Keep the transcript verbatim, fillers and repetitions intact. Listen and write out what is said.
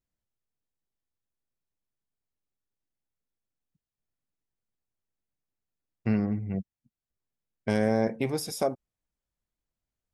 Uhum. É, e você sabe,